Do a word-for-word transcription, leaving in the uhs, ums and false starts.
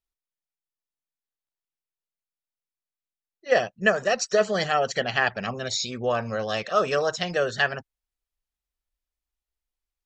Yeah, no, that's definitely how it's going to happen. I'm going to see one where like, oh, Yola Tango is having a